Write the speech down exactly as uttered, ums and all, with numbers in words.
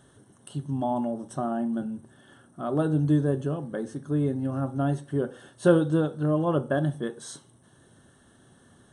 keep them on all the time and uh, let them do their job, basically, and you'll have nice pure. So the, there are a lot of benefits